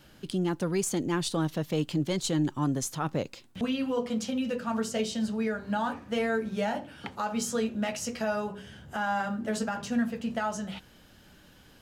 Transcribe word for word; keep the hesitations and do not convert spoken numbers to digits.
Speaking at the recent National F F A convention on this topic. We will continue the conversations. We are not there yet. Obviously, Mexico, um, there's about two hundred fifty thousand